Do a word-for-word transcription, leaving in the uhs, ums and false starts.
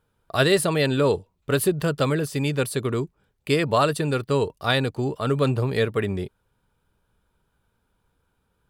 అదే సమయంలో ప్రసిద్ధ తమిళ సినీ దర్శకుడు కె.బాలచందర్తో ఆయనకు అనుబంధం ఏర్పడింది.